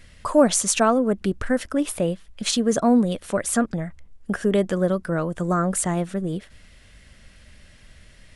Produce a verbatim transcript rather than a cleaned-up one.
Of course, Estrella would be perfectly safe if she was only at Fort Sumter, concluded the little girl with a long sigh of relief.